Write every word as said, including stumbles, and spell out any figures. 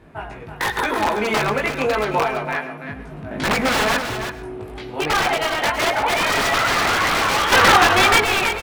คือของดีเราไม่ได้กินกันบ่อยๆหรอกนะนี่คือนะพี่บอยเดี๋ยวเดี๋ยวเดี๋ยวแบบนี้ไม่ดี